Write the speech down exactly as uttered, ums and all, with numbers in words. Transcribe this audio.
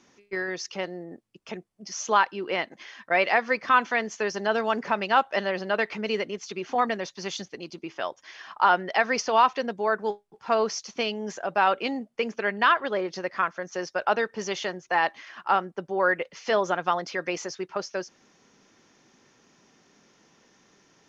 peers can can slot you in, right? Every conference, there's another one coming up, and there's another committee that needs to be formed, and there's positions that need to be filled. Um, every so often, the board will post things about in things that are not related to the conferences, but other positions that um, the board fills on a volunteer basis. We post those